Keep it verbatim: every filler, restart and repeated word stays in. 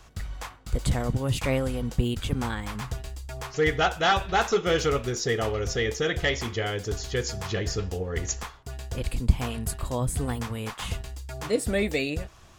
The terrible Australian beat Jermaine. See, that, that that's a version of this scene I want to see. Instead of Casey Jones, it's just Jason Voorhees. It contains coarse language. This movie